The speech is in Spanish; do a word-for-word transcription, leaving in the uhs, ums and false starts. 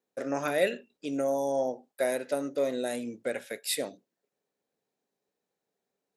a él y no caer tanto en la imperfección.